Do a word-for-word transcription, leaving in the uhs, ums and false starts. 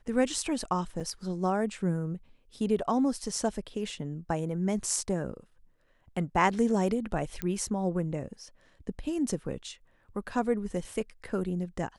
The registrar's office was a large room heated almost to suffocation by an immense stove, and badly lighted by three small windows, the panes of which were covered with a thick coating of dust.